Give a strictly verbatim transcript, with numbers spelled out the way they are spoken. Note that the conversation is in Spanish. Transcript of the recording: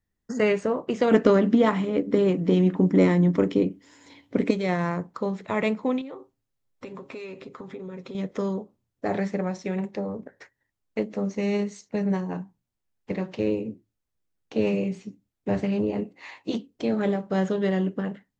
Eso y sobre todo el viaje de, de mi cumpleaños, porque, porque ya conf- ahora en junio tengo que, que confirmar que ya todo, la reservación y todo. Entonces, pues nada, creo que, que sí, va a ser genial y que ojalá puedas volver al mar.